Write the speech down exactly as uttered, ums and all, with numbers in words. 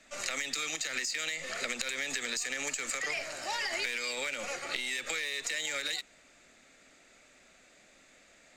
También tuve muchas lesiones, lamentablemente me lesioné mucho en Ferro, pero bueno, y después este año... El año